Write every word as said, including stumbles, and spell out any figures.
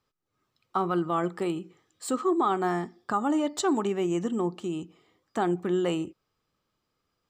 அவள் வாழ்க்கை சுகமான கவலையற்ற முடிவை எதிர்நோக்கி தன் பிள்ளை